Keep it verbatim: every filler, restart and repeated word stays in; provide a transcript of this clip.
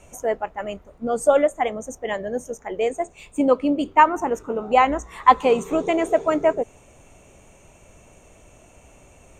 nuestro departamento. No solo estaremos esperando a nuestros caldenses, sino que invitamos a los colombianos a que disfruten este puente